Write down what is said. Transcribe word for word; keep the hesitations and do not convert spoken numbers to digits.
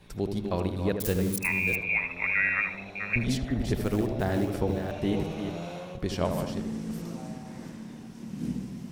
wo die Alliierten ändern. Zum Beispiel bei der Verurteilung von Beschaffung.